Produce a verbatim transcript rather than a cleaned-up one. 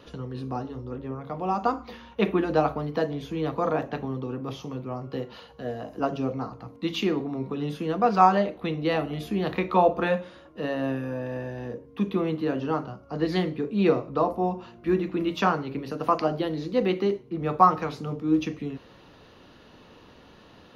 se non mi sbaglio, non dovrei dire una cavolata, e quello della quantità di insulina corretta che uno dovrebbe assumere durante eh, la giornata. Dicevo comunque l'insulina basale, quindi è un'insulina che copre eh, tutti i momenti della giornata. Ad esempio io dopo più di quindici anni che mi è stata fatta la diagnosi di diabete, il mio pancreas non produce più